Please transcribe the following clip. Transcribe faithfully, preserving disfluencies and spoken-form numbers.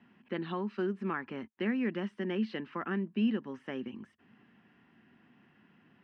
Then Whole Foods Market. They're your destination for unbeatable savings.